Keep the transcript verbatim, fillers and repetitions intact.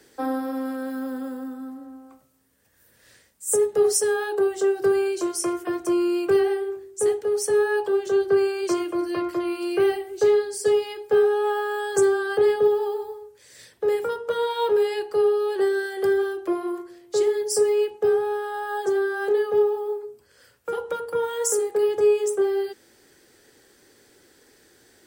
C'est pour ça qu'aujourd'hui je suis fatiguée. C'est pour ça qu'aujourd'hui j'ai voulu crier. Je ne suis pas un héros, mais faut pas me coller la peau. Je ne suis pas un héros, faut pas croire ce que disent les...